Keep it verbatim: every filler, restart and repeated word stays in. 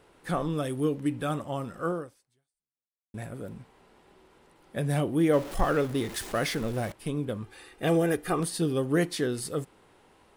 Come, thy will be done on earth in heaven. And that we are part of the expression of that kingdom. And when it comes to the riches of